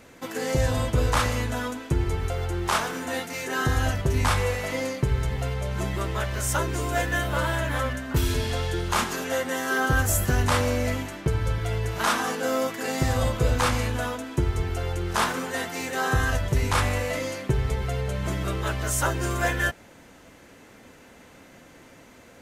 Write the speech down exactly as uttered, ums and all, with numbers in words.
Sandu